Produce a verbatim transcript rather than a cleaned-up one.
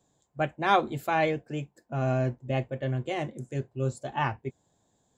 But now if I click uh, the back button again, it will close the app.